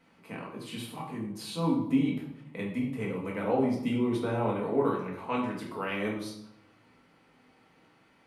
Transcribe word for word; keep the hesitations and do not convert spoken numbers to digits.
account. It's just fucking so deep and detailed. And they got all these dealers now, and they're ordering like hundreds of grams.